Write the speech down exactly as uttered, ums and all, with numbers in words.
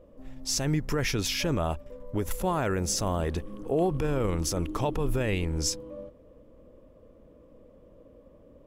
semi-precious shimmer with fire inside, or bones and copper veins.